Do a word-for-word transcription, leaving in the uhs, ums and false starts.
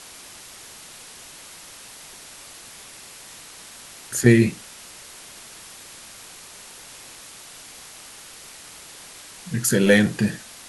Sí. Excelente.